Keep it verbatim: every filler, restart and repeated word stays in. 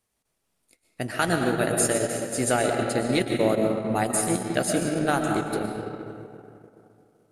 Wenn Hannelore erzählt, sie sei interniert worden, meint sie, dass sie im Internat lebte.